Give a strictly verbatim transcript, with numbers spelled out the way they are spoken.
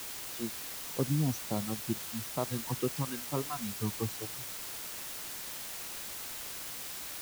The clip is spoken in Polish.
od miasta nad wielkim stawem otoczonym palmami kokosowymi.